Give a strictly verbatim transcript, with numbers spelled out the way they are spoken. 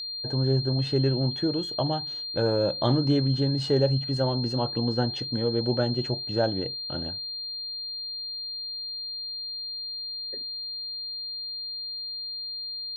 hayatımızda yaşadığımız şeyleri unutuyoruz ama e, anı diyebileceğimiz şeyler hiçbir zaman bizim aklımızdan çıkmıyor ve bu bence çok güzel bir anı.